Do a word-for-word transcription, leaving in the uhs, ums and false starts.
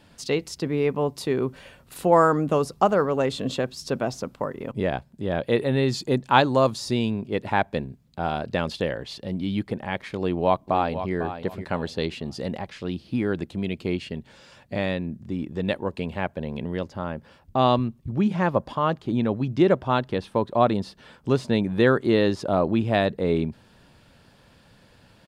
States to be able to form those other relationships to best support you. Yeah, yeah. It, and it is, it, I love seeing it happen uh, downstairs. And you, you can actually walk by walk and hear by different conversations and actually hear the communication and the, the networking happening in real time. Um, we have a podcast, you know, we did a podcast, folks, audience listening. There is, uh, we had a